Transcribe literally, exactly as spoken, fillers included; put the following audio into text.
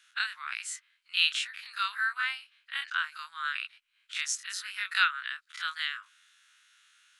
Otherwise, nature can go her way, and I go mine, just as we have gone up till now.